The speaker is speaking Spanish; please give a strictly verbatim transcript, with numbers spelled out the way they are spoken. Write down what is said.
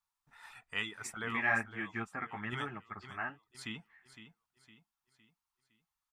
Hey, hasta luego. Mira, hasta yo, luego, yo te hasta luego. recomiendo Dime, en lo personal, sí, sí, sí, sí, sí.